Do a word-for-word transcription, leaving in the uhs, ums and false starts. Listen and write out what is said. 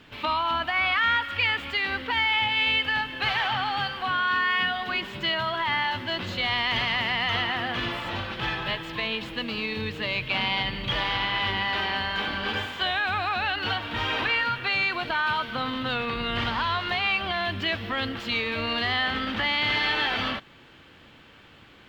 For they ask us to pay the bill, and while we still have the chance, let's face the music and dance. Soon we'll be without the moon, humming a different tune, and then